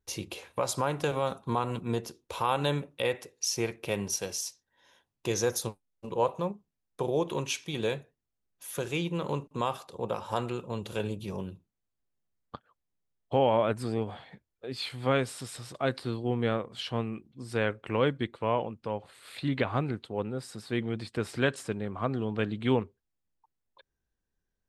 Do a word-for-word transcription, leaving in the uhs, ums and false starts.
Tick. Was meinte man mit Panem et Circenses? Gesetz und Ordnung, Brot und Spiele, Frieden und Macht oder Handel und Religion? Oh, also ich weiß, dass das alte Rom ja schon sehr gläubig war und auch viel gehandelt worden ist. Deswegen würde ich das Letzte nehmen, Handel und Religion.